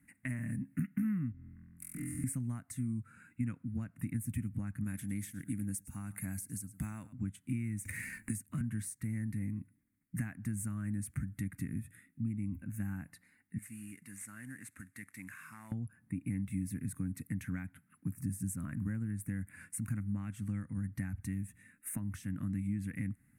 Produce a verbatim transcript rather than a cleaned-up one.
And it speaks a lot to, you know, what the Institute of Black Imagination, or even this podcast, is about, which is this understanding that design is predictive, meaning that the designer is predicting how the end user is going to interact with this design. Rarely is there some kind of modular or adaptive function on the user end.